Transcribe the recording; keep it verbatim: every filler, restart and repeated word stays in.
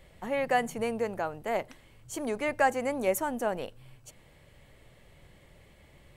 사흘간 진행된 가운데 십육 일까지는 예선전이,